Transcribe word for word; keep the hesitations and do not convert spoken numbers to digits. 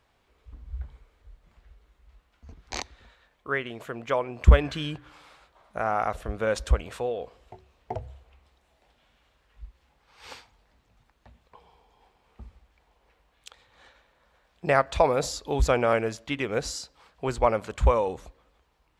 Reading from John twenty, uh, from verse twenty-four. Now Thomas, also known as Didymus, was one of the twelve.